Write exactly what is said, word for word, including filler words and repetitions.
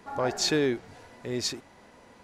by two is